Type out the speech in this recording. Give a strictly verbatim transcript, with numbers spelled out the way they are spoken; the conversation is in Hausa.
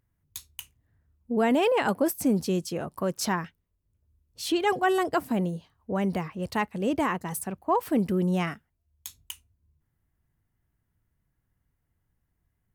Wane ne Augustin Jeje Okocha? Shi ɗan ƙwallon ƙafa ne wanda ya taka leda a gasar kofin duniya.